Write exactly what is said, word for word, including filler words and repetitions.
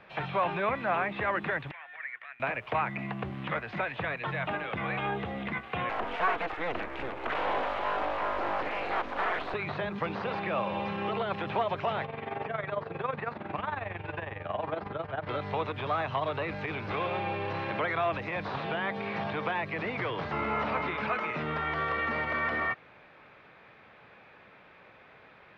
It's twelve noon. Uh, I shall return tomorrow morning about nine o'clock. Enjoy the sunshine this afternoon, please. Try this music, too. See San Francisco. A little after twelve o'clock. Jerry Nelson doing just fine today. All rested up after the fourth of July holiday, feeling good. And bring it on to hits back to back at Eagles. Huggy, huggy.